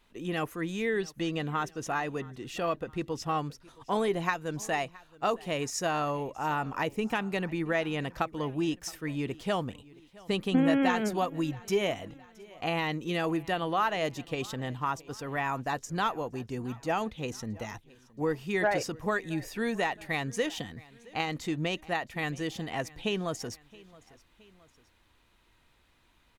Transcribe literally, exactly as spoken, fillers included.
You know, for years being in hospice, I would show up at people's homes only to have them say, okay, so um, I think I'm going to be ready in a couple of weeks for you to kill me, thinking mm. that that's what we did. And, you know, we've done a lot of education in hospice around that's not what we do. We don't hasten death. We're here right. to support you through that transition and to make that transition as painless as